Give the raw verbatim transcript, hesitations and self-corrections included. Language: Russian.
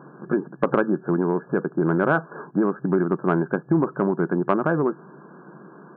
В принципе, по традиции у него все такие номера. Девушки были в национальных костюмах, кому-то это не понравилось.